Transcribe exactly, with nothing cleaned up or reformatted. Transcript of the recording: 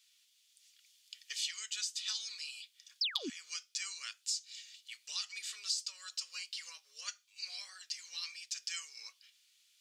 If you would just tell me, I would do it. You bought me from the store to wake you up. What more do you want me to do?